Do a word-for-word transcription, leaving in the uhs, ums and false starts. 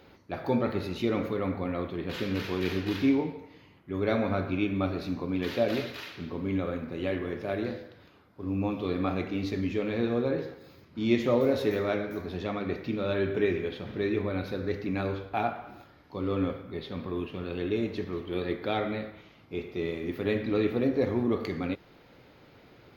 Las compras que se hicieron fueron con la autorización del Poder Ejecutivo. Logramos adquirir más de cinco mil hectáreas, cinco mil noventa y algo hectáreas, por un monto de más de quince millones de dólares. Y eso ahora se le va a lo que se llama el destino a dar el predio. Esos predios van a ser destinados a colonos que son productores de leche, productores de carne, este, diferentes, los diferentes rubros que manejan.